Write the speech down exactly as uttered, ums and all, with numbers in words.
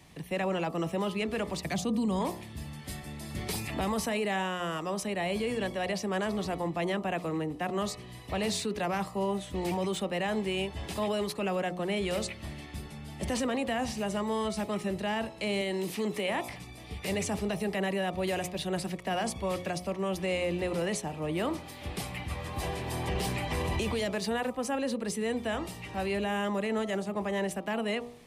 Tercera, bueno, la conocemos bien, pero por si acaso tú no. Vamos a ir a, vamos a ir a ello y durante varias semanas nos acompañan para comentarnos cuál es su trabajo, su modus operandi, cómo podemos colaborar con ellos. Estas semanitas las vamos a concentrar en Funteac, en esa Fundación Canaria de Apoyo a las Personas Afectadas por Trastornos del Neurodesarrollo, y cuya persona responsable, su presidenta, Fabiola Moreno, ya nos acompañan esta tarde.